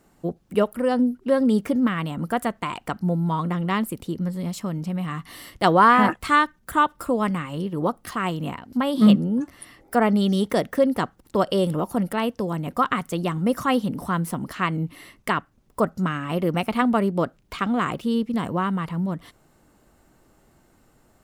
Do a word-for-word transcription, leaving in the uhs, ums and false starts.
ยกเรื่องเรื่องนี้ขึ้นมาเนี่ยมันก็จะแตะกับมุมมองทางด้านสิทธิมนุษยชนใช่ไหมคะแต่ว่าถ้าครอบครัวไหนหรือว่าใครเนี่ยไม่เห็นกรณีนี้เกิดขึ้นกับตัวเองหรือว่าคนใกล้ตัวเนี่ยก็อาจจะยังไม่ค่อยเห็นความสำคัญกับกฎหมายหรือแม้กระทั่งบริบททั้งหลายที่พี่หน่อยว่ามาทั้งหมด